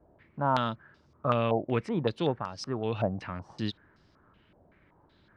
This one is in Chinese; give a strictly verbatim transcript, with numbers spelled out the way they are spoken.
那呃，我自己的做法是我很尝试